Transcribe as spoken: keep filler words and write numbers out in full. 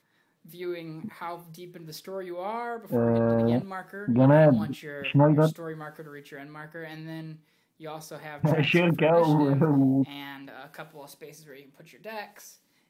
viewing how deep into the story you are before getting to the end marker. You don't want your, your story marker to reach your end marker, and then you also have I should go and a couple of spaces where you can put your decks.